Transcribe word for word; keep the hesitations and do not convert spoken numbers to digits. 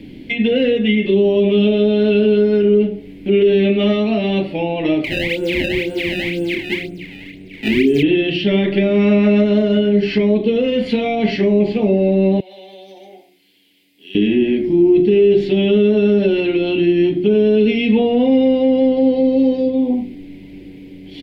Des drômes, les marins font la fête, et chacun chante sa chanson. Écoutez celle du péribon.